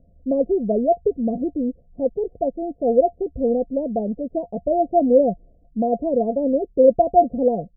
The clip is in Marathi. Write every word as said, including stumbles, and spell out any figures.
माझी वैयक्तिक माहिती हॅकर्सपासून संरक्षित ठेवण्यातल्या बँकेच्या अपयशामुळे माझ्या रागाने तेपापड झालाय.